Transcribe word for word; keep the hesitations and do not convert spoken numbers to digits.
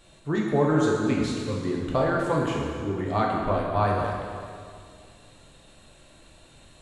Three quarters at least of the entire function will be occupied by that.